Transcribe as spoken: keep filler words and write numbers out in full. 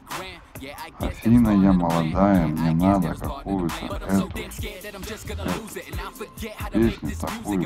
Тина, я молодая, мне надо какую-то эту песню такую